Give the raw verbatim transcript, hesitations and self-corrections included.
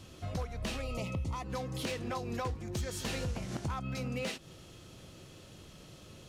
Or you're greening, I don't care, no, no, you just fiending. I've been there.